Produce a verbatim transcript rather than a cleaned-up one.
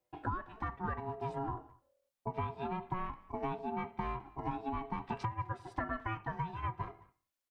Πότητα του αρνητισμού. Δεν γίνεται, δεν γίνεται, δεν γίνεται και ξανά πως στο μαθάει το δεν γίνεται.